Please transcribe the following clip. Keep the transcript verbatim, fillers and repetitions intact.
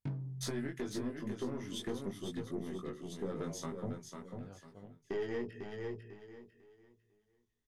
Ça évolue quasiment tout le temps jusqu'à ce qu'on soit diplômé, jusqu'à vingt-cinq ans. Et, et, et